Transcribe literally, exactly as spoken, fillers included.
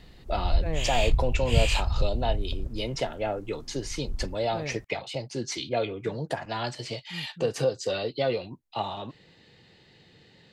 呃，在公众的场合那里演讲要有自信，怎么样去表现自己，要有勇敢啊这些的特质，要有啊。呃